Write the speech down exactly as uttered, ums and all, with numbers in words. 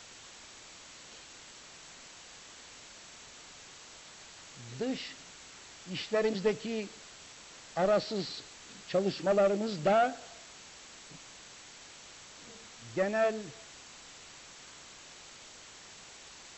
Dış işlerimizdeki arasız çalışmalarımız da genel